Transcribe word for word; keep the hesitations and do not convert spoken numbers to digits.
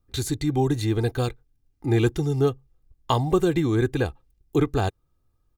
electricity board ജീവനക്കാർ നിലത്തുനിന്ന് അമ്പത് അടി ഉയരത്തിലാ ഒരു പ്ലാറ്റ്